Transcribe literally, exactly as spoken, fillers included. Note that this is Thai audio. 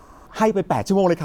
ให้ไปแปดชั่วโมงเลยครับ